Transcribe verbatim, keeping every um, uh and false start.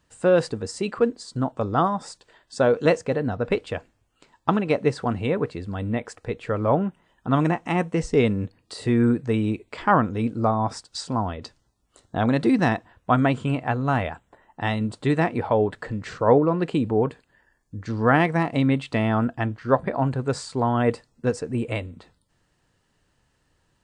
first of a sequence, not the last. So let's get another picture. I'm going to get this one here, which is my next picture along, and I'm going to add this in to the currently last slide. Now I'm going to do that by making it a layer. And to do that, you hold Control on the keyboard, drag that image down and drop it onto the slide that's at the end.